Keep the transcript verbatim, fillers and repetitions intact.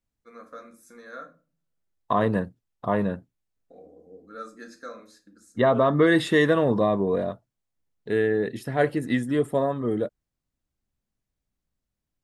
Kurtların Efendisi'ni ya. Aynen. Aynen. Oo, biraz geç kalmış gibisin. Ya ben böyle şeyden oldu abi o ya. Ee, işte herkes izliyor falan böyle.